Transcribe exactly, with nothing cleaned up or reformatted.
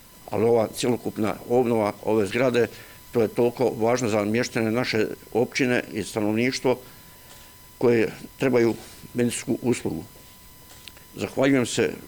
Ali ova cjelokupna obnova ove zgrade, to je toliko važno za mještane naše općine i stanovništvo koje trebaju medicinsku uslugu. Zahvaljujem se